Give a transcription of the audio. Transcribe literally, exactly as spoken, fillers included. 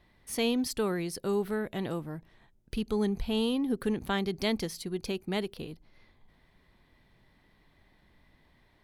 Same stories over and over. People in pain who couldn't find a dentist who would take Medicaid.